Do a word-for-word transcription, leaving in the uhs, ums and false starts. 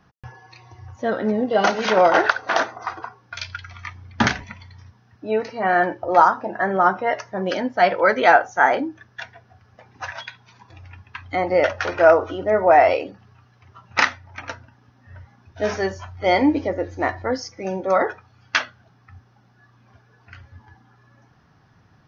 So a new doggy door. You can lock and unlock it from the inside or the outside, and it will go either way. This is thin because it's meant for a screen door.